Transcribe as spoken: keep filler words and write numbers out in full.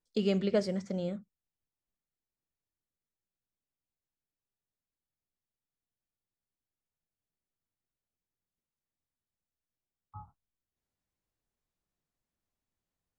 ¿Y qué implicaciones tenía?